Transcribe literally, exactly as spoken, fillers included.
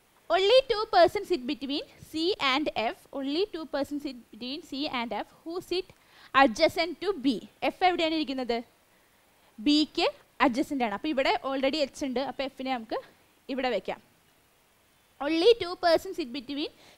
Only two persons sit between C and F. Only two persons sit between C and F who sit adjacent to B. F എവിടെയാണ് ഇരിക്കുന്നത്? Bക്ക് adjacent ആണ്. അപ്പോൾ ഇവിടെ already H ഉണ്ട്. അപ്പോൾ F നെ നമുക്ക് ഇവിടെ വെക്കാം. Only two persons sit between